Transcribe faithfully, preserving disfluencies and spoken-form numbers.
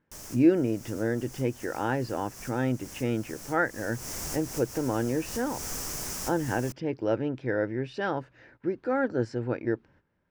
You need to learn to take your eyes off trying to change your partner and put them on yourself, on how to take loving care of yourself, regardless of what your